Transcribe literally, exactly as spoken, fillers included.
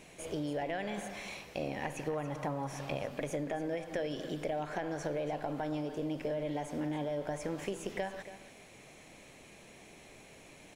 Y varones, eh, así que bueno, estamos eh, presentando esto y, y trabajando sobre la campaña que tiene que ver en la Semana de la Educación Física.